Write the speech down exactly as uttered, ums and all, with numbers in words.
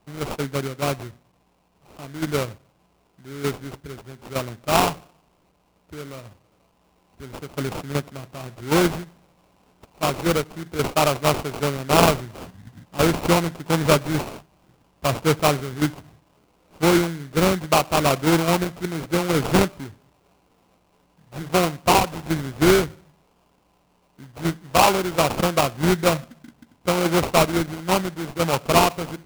minha solidariedade à família do ex-vice-presidente Zé Alencar, pela, pelo seu falecimento na tarde de hoje. Fazer aqui, prestar as nossas homenagens a esse homem que, como já disse, pastor Carlos Henrique, foi um grande batalhador, um homem que nos deu um exemplo de vontade de viver, de valorização da vida. Então eu gostaria, de, em nome dos democratas, de